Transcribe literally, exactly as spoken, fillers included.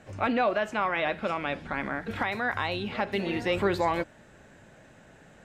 Oh no, that's not right. I put on my primer. The primer I have been using for as long as